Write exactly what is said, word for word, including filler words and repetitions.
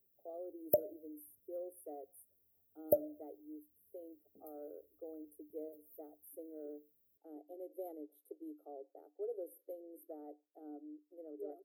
qualities or even skill sets um, that you think are going to give that singer uh, an advantage to be called back? What are those things that, um, you know, yeah.